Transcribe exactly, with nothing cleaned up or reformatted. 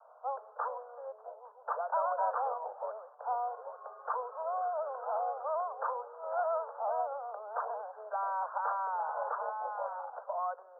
Party